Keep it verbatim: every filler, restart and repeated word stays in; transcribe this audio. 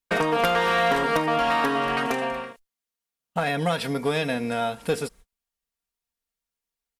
Hi, I'm Roger McGuinn, and uh, this is